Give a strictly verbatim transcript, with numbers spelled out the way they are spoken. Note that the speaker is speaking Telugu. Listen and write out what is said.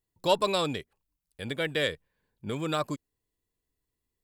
కోపంగా ఉంది ఎందుకంటే నువ్వు నాకు